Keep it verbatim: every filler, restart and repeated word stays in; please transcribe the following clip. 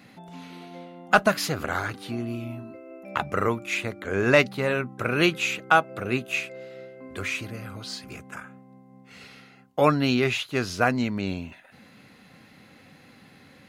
A tak se vrátili a brouček letěl pryč a pryč do širého světa. Oni ještě za nimi.